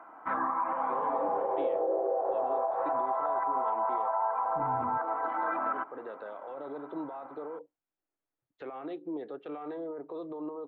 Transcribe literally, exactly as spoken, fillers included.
Fifty है और जो दूसरा उसमें नाइन्टी है, उसका भी फर्क पड़ जाता है। और अगर तुम बात करो चलाने में, तो चलाने में मेरे को तो दोनों में